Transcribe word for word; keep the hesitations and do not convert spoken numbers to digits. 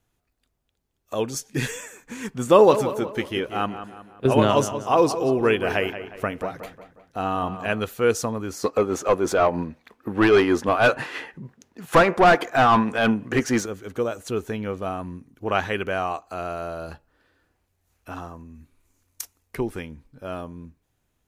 I'll just... There's not a lot to, to pick here. Um, I, was, I, was, I was all ready to hate Frank Black. Um, and the first song of this of this, of this album really is not... Uh, Frank Black um, and Pixies have, have got that sort of thing of um, what I hate about... Uh, um, cool thing. Um,